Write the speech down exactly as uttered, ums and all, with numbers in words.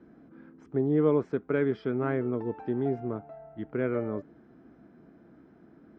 Smenjivalo se previše naivnog optimizma i preranog